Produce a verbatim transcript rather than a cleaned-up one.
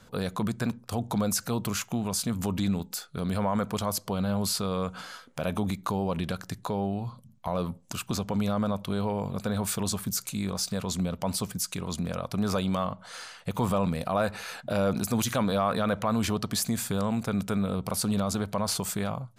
jakoby ten, toho Komenského trošku vlastně odinut. My ho máme pořád spojeného s pedagogikou a didaktikou, ale trošku zapomínáme na, tu jeho, na ten jeho filozofický vlastně rozměr, pansofický rozměr a to mě zajímá jako velmi. Ale e, znovu říkám, já, já neplánuji životopisný film, ten, ten pracovní název je Pana Sofia